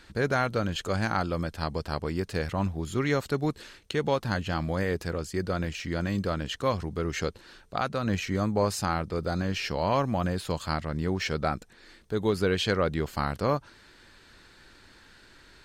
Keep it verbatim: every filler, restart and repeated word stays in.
در دانشگاه علامه طباطبایی تهران حضور یافته بود که با تجمع اعتراضی دانشجویان این دانشگاه روبرو شد. بعد دانشجویان با سر دادن شعار مانع سخنرانی او شدند. به گزارش رادیو فردا